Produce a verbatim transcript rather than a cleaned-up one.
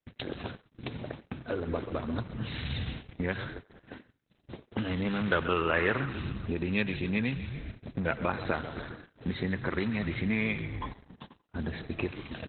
lembab banget ya. Nah ini memang double layer, jadinya di sini nih nggak basah, di sini kering ya, di sini ada sedikit